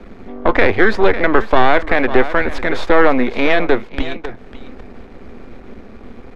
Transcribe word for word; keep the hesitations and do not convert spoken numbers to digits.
Okay, here's lick number five, kind of different. It's going to start on the and of beat.